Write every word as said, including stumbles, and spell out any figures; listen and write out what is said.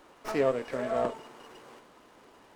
See how they turned out.